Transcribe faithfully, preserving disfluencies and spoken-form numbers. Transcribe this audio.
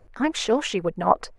I'm sure she would not.